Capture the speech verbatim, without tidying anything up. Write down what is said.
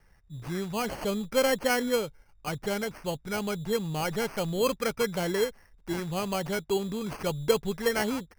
जेव्हा शंकराचार्य अचानक स्वप्नामध्ये माझ्या समोर प्रकट झाले तेव्हा माझ्या तोंडून शब्द फुटले नाहीत.